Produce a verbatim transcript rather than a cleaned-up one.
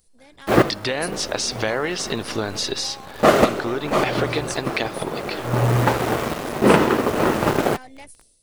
The dance has various influences, including African and Catholic.